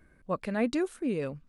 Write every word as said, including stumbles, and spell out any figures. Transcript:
What can I do for you?